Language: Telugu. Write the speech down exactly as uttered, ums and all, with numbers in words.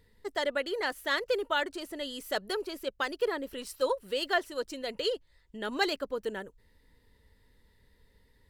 తరబడి నా శాంతిని పాడుచేసిన ఈ శబ్దం చేసే పనికిరాని ఫ్రిజ్తో వేగాల్సి వచ్చిందంటే నమ్మలేకపోతున్నాను!